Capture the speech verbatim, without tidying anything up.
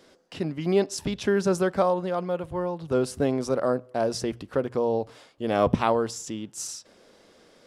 convenience features, as they're called in the automotive world, those things that aren't as safety critical, you know, power seats,